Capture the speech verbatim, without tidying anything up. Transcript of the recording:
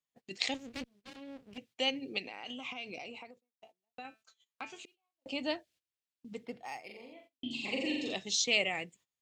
بتخاف جدًا، جدًا من أقل حاجة، أي حاجة فيها عارفة في كده بتبقى اللي هي الحاجات اللي بتبقى في الشارع دي.